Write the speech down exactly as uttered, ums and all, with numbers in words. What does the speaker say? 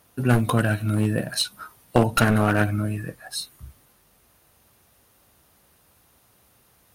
blancoaracnoideas o canoaracnoideas.